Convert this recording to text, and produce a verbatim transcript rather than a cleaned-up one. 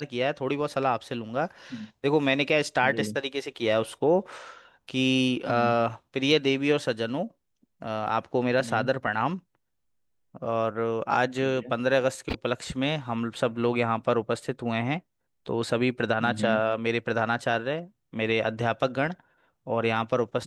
किया है, थोड़ी बहुत सलाह आपसे लूंगा। हम्म, देखो मैंने क्या स्टार्ट जी। इस तरीके से किया है उसको कि अ, हम्म। प्रिय देवी और सज्जनों, अ, आपको मेरा हम्म। सादर प्रणाम। और आज ठीक है। पंद्रह अगस्त के उपलक्ष्य में हम सब लोग यहाँ पर उपस्थित हुए हैं। तो सभी हम्म। प्रधानाचार्य, मेरे प्रधानाचार्य, मेरे अध्यापक गण और यहाँ पर